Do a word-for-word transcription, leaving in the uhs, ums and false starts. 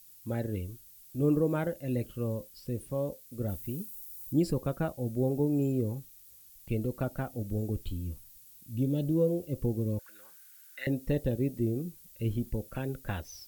mar rem. Nonro mar electroencephalography nyiso kaka obwongo ng'iyo kendo kaka obwongo tiyo. Gima duong' e pogruok no en theta rhythm e hippocampus.